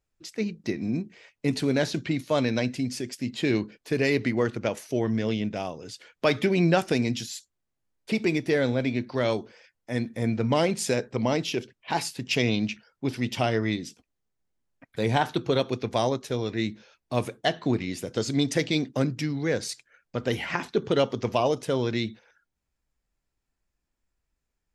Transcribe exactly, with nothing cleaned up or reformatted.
they didn't, into an S and P fund in nineteen sixty-two, today it'd be worth about four million dollars. By doing nothing and just keeping it there and letting it grow. And, and the mindset, the mind shift has to change with retirees. They have to put up with the volatility of equities. That doesn't mean taking undue risk, but they have to put up with the volatility